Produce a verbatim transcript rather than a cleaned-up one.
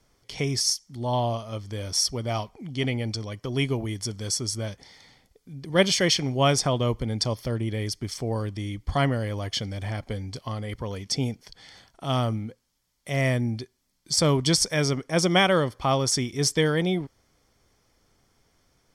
case law of this without getting into like the legal weeds of this is that registration was held open until thirty days before the primary election that happened on April eighteenth. Um, and so just as a, as a matter of policy, is there any